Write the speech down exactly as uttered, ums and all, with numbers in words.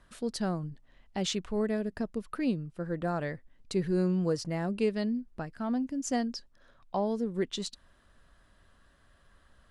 full tone as she poured out a cup of cream for her daughter, to whom was now given, by common consent, all the richest